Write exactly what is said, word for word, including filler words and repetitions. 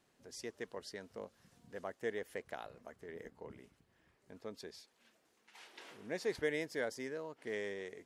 de siete por ciento de bacteria fecal, bacteria E. coli. Entonces, nuestra experiencia ha sido que,